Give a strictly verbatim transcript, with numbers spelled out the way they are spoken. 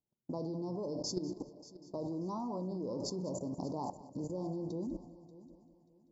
but you never achieve, but you now only you achieve as an adult. Is there any dream?